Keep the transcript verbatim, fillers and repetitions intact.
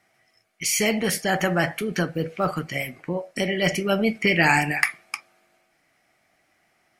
Essendo stata battuta per poco tempo, è relativamente rara.